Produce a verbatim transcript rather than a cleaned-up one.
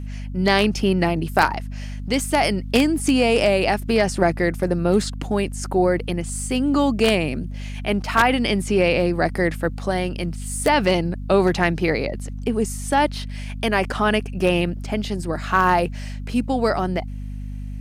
nineteen ninety-five. This set an N C double A F B S record for the most points scored in a single game and tied an N C double A record for playing in seven overtime periods. It was such an iconic game. Tensions were high. People were on the